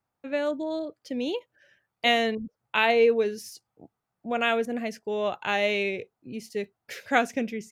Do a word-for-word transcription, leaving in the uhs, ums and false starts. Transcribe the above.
available to me. And I was when I was in high school, I used to cross country